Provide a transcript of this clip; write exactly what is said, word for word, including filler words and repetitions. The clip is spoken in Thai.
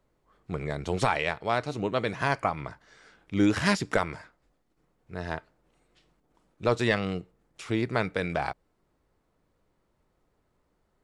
เหมือนกันสงสัยอะว่าถ้าสมมติมันเป็นห้ากรัมอะหรือห้าสิบกรัมอะนะฮะเราจะยัง treat มันเป็นแบบ